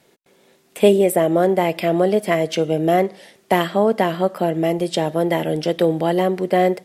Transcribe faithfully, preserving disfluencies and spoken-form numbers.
طی زمان در کمال تعجب من دهها و دهها کارمند جوان در آنجا دنبالم بودند